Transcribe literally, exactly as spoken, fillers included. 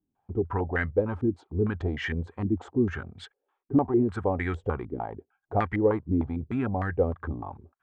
Program benefits, limitations, and exclusions. Comprehensive Audio Study Guide. Copyright Navy B M R dot com.